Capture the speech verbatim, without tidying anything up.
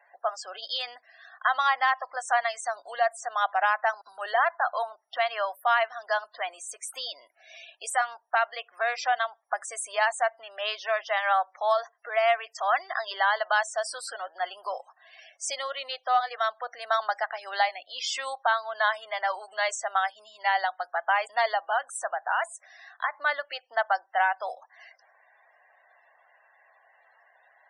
upang suriin ang mga natuklasan ng isang ulat sa mga paratang mula taong twenty oh five hanggang twenty sixteen. Isang public version ng pagsisiyasat ni Major General Paul Brereton ang ilalabas sa susunod na linggo. Sinuri nito ang limampu't limang magkakahiwalay na issue, pangunahin na nauugnay sa mga hinihinalang pagpatay na labag sa batas at malupit na pagtrato.